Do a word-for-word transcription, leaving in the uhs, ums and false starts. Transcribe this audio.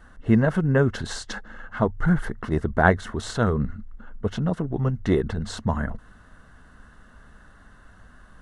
He never noticed how perfectly the bags were sewn, but another woman did and smiled.